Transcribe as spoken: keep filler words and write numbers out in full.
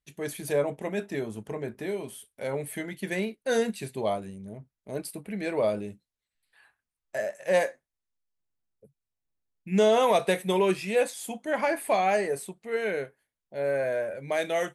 Depois fizeram o Prometheus. O Prometheus é um filme que vem antes do Alien, né? Antes do primeiro Alien. É, é- não, a tecnologia é super hi-fi, é super é, Minority